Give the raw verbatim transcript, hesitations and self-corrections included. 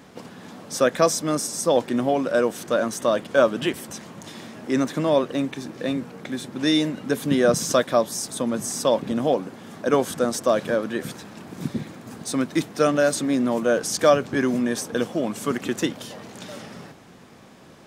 Sarkasmens sakinnehåll är ofta en stark överdrift. I nationalencyklopedin definieras sarkasm som ett sakinnehåll, är det ofta en stark överdrift. Som ett yttrande som innehåller skarp, ironisk eller hånfull kritik.